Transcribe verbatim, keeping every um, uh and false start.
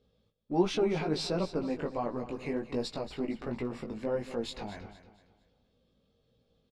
We'll show you how to set up the MakerBot Replicator desktop three D printer for the very first time.